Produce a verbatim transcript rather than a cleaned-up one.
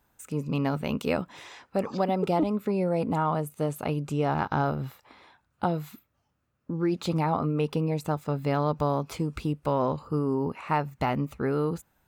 excuse me, no thank you. But what I'm getting for you right now is this idea of of reaching out and making yourself available to people who have been through